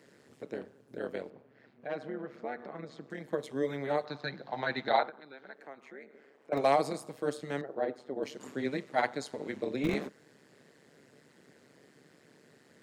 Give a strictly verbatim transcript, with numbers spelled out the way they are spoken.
but they're, they're available. As we reflect on the Supreme Court's ruling, we ought to thank Almighty God that we live in a country that allows us the First Amendment rights to worship freely, practice what we believe,